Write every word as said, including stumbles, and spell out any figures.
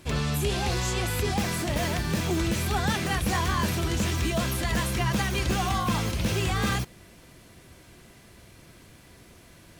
Девичье сердце, унесла гроза, слышишь, бьется раскатами гром. Я